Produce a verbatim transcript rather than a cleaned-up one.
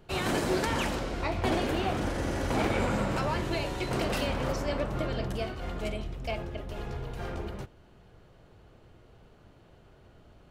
आवाज को एक्टिव करके दूसरे बटन पे लग गया मेरे कैरेक्टर के।